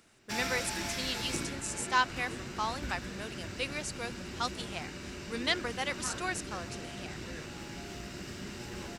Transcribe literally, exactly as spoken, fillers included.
Remember, its continued use tends to stop hair from falling by promoting a vigorous growth of healthy hair. Remember that it restores color to the hair.